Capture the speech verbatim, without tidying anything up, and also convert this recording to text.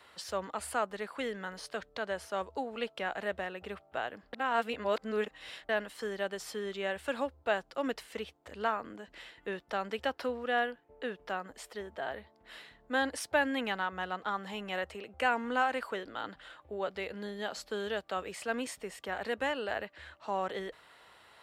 som Assad-regimen störtades av olika rebellgrupper. Den firade syrier för hoppet om ett fritt land, utan diktatorer, utan strider. Men spänningarna mellan anhängare till gamla regimen och det nya styret av islamistiska rebeller har i